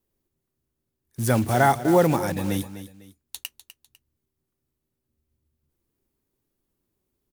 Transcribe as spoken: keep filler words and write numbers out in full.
Zamfara uwar ma'adanai.